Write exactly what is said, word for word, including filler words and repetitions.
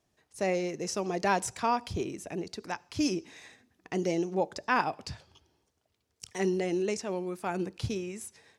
So they saw my dad's car keys, and they took that key and then walked out. And then later when we found the keys